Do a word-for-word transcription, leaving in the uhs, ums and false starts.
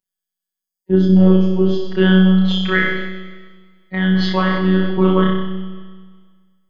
His nose was thin and straight, and slightly aquiline.